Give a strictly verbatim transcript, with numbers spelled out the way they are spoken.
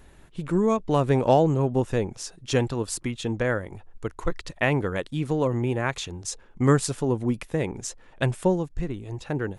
He grew up loving all noble things, gentle of speech and bearing, but quick to anger at evil or mean actions, merciful of weak things, and full of pity and tenderness.